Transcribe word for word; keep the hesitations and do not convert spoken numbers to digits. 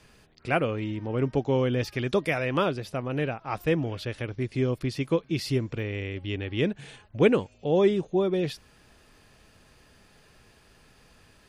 Claro, y mover un poco el esqueleto, que además de esta manera hacemos ejercicio físico y siempre viene bien. Bueno, hoy jueves